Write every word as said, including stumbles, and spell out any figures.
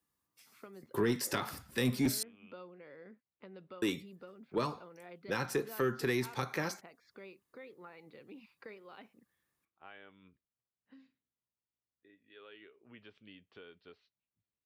from his great stuff. Thank you. Boner and the bone he boned from well, his owner. I did, that's it for today's podcast. Context. Great, great line, Jimmy. Great line. I am. Like we just need to just